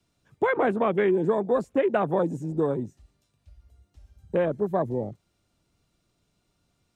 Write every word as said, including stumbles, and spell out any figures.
Põe mais uma vez, João. Gostei da voz desses dois. É, por favor.